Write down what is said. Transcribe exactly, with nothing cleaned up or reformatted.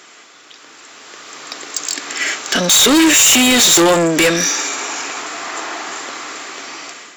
Танцующие зомби.